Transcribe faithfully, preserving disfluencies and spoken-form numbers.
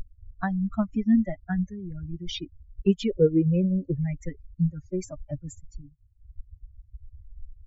I am confident that under your leadership, Egypt will remain united in the face of adversity.